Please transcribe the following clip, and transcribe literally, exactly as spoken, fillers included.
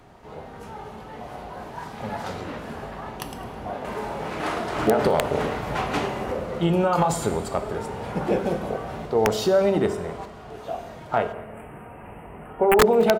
であとはこうインナーマッスルを使ってですねと仕上げにですね、はい、これオーブンひゃ